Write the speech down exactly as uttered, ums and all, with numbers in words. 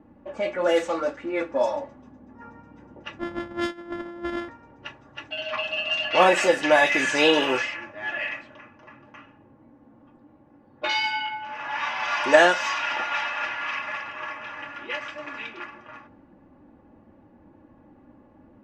take away from the pupil. Monsters magazine. No.